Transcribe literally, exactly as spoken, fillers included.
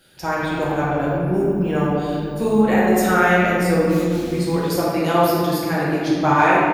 Times you don't have enough mo you know, food at the time, and so you resort to something else and just kinda get you by.